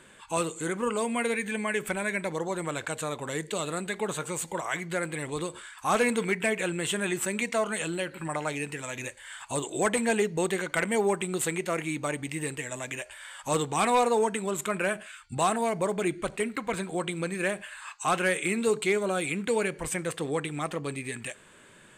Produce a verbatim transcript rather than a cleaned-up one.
ಹೌದು, ಇವರಿಬ್ಬರು ಲವ್ ಮಾಡಿದ ರೀತಿಯಲ್ಲಿ ಮಾಡಿ ಫೈನಲ್ ಗಂಟೆ ಬರ್ಬೋದು ಎಂಬ ಲೆಕ್ಕಾಚಾರ ಕೂಡ ಇತ್ತು. ಅದರಂತೆ ಕೂಡ ಸಕ್ಸಸ್ ಕೂಡ ಆಗಿದ್ದಾರೆ ಅಂತ ಹೇಳ್ಬೋದು. ಆದರೆ ಇಂದು ಮಿಡ್ ನೈಟ್ ಎಲಿಮಿನೇಷನಲ್ಲಿ ಸಂಗೀತ ಅವ್ರನ್ನ ಎಲಿಮಿನೇಟ್ ಮಾಡಲಾಗಿದೆ ಅಂತ ಹೇಳಲಾಗಿದೆ. ಹೌದು, ವೋಟಿಂಗಲ್ಲಿ ಬಹುತೇಕ ಕಡಿಮೆ ವೋಟಿಂಗು ಸಂಗೀತ ಅವರಿಗೆ ಈ ಬಾರಿ ಬಿದ್ದಿದೆ ಅಂತ ಹೇಳಲಾಗಿದೆ. ಹೌದು, ಭಾನುವಾರದ ವೋಟಿಂಗ್ ಹೋಲಿಸ್ಕೊಂಡ್ರೆ ಭಾನುವಾರ ಬರೋಬ್ಬರಿ ಇಪ್ಪತ್ತೆಂಟು ಪರ್ಸೆಂಟ್ ವೋಟಿಂಗ್ ಬಂದಿದ್ರೆ, ಆದರೆ ಇಂದು ಕೇವಲ ಎಂಟೂವರೆ ಪರ್ಸೆಂಟಷ್ಟು ವೋಟಿಂಗ್ ಮಾತ್ರ ಬಂದಿದೆಯಂತೆ.